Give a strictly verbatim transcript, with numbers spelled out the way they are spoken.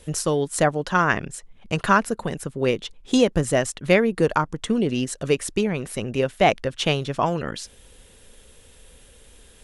and sold several times, in consequence of which he had possessed very good opportunities of experiencing the effect of change of owners.